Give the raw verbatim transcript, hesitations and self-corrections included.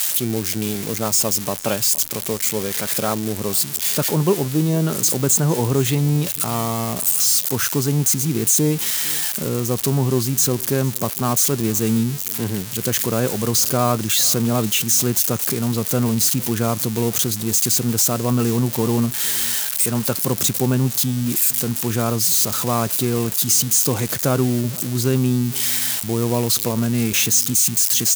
možný, možná sazba, trest pro toho člověka, která mu hrozí? Tak on byl obviněn z obecného ohrožení a z poškození cizí věci. Za to mu hrozí celkem patnáct let vězení, mm-hmm. že ta škoda je obrovská, když se měla vyčíslit, tak jenom za ten loňský požár to bylo přes dvě stě sedmdesát dva milionů korun. Jenom tak pro připomenutí, ten požár zachvátil tisíc sto hektarů území, bojovalo s plameny šest tisíc tři